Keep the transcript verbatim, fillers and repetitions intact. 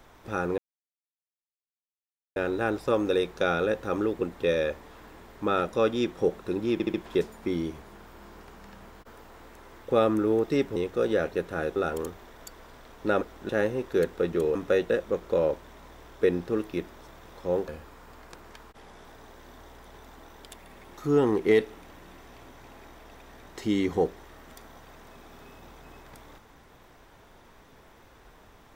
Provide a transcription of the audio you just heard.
ผ่านงานด้านซ่อมนาฬิกาและทำลูกกุญแจมาก็ยี่สิบหกถึงยี่สิบเจ็ดปีความรู้ที่ผมก็อยากจะถ่ายหลังนำใช้ให้เกิดประโยชน์ไปและประกอบเป็นธุรกิจของเครื่อง เอส ที หก